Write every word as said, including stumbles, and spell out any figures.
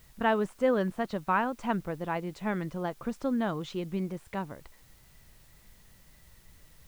but I was still in such a vile temper that I determined to let Cristel know she had been discovered.